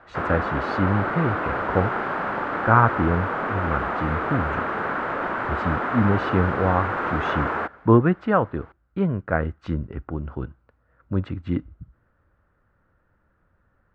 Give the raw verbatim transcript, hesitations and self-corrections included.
实在是身体健康，家庭也嘛真富裕。但是因的生活就是无要照着应该尽的本分，每一日